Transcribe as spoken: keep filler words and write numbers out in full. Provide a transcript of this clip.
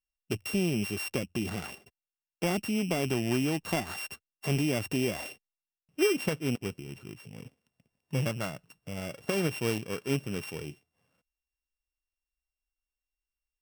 The teens a step behind. Brought to you by the Real Cost and the F D A. We checked in with you recently. We have not. Uh, famously or infamously,